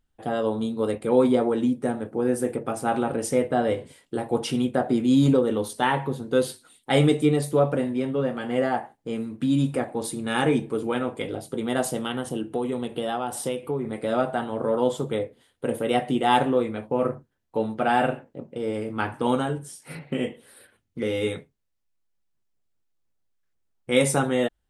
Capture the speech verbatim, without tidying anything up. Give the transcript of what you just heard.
cada domingo de que, oye, abuelita, ¿me puedes de que pasar la receta de la cochinita pibil o de los tacos? Entonces, ahí me tienes tú aprendiendo de manera empírica a cocinar y pues bueno, que las primeras semanas el pollo me quedaba seco y me quedaba tan horroroso que prefería tirarlo y mejor comprar eh, McDonald's. Eh, esa mera.